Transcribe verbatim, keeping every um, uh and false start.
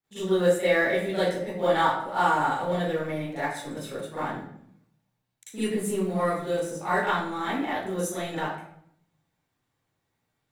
Lewis there, if you'd like to pick one up, uh, one of the remaining decks from this first run. You can see more of Lewis's art online at lewis lane dot com.